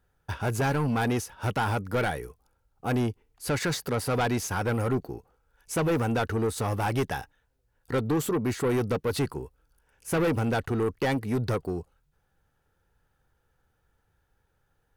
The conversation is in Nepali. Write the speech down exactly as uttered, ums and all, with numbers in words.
हजारौं मानिस हताहत गरायो अनि सशस्त्र सवारी साधनहरूको सबैभन्दा ठुलो सहभागिता र दोस्रो विश्वयुद्धपछिको सबैभन्दा ठुलो ट्याङ्क युद्धको